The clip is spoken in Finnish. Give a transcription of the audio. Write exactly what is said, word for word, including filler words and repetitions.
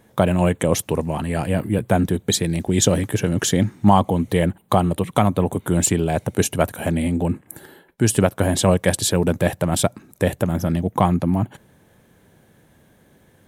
asukkaiden oikeusturvaan ja, ja, ja tämän tyyppisiin niin kuin isoihin kysymyksiin maakuntien kannatus, kannattelukykyyn sillä, että pystyvätkö he, niin kuin, pystyvätkö he se oikeasti se uuden tehtävänsä, tehtävänsä niin kuin kantamaan.